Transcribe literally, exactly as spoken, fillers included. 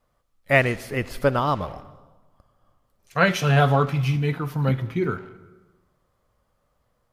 And it's it's phenomenal. I actually have R P G Maker for my computer.